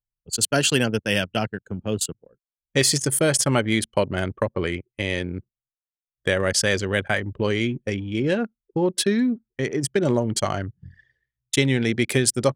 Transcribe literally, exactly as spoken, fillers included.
especially now that they have Docker Compose support. This is the first time I've used Podman properly in, dare I say, as a Red Hat employee, a year or two. It's been a long time, genuinely, because the Docker